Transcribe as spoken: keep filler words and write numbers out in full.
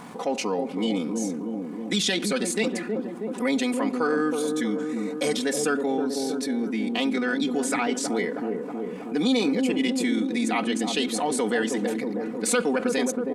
cultural meanings. These shapes are distinct, ranging from curves to edgeless circles to the angular equal-side square. The meaning attributed to these objects and shapes also varies significantly. The circle represents